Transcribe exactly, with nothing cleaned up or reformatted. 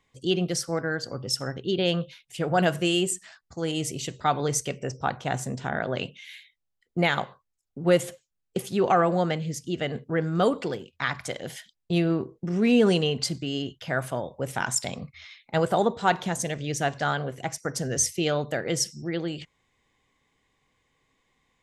eating disorders or disordered eating. If you're one of these, please, you should probably skip this podcast entirely. Now, with if you are a woman who's even remotely active, you really need to be careful with fasting. And with all the podcast interviews I've done with experts in this field, there is really